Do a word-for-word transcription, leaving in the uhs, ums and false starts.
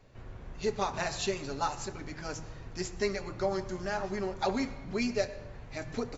hip-hop has changed a lot simply because this thing that we're going through now, we don't, we, we that have put the